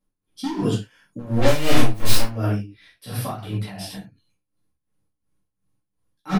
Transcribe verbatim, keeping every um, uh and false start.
He was waiting for somebody to fucking test him. I'm